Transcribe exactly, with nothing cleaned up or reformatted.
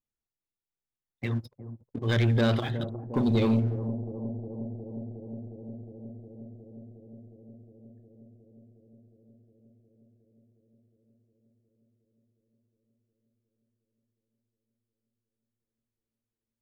أيوة. غريب ده تحفة كوميدي أوي.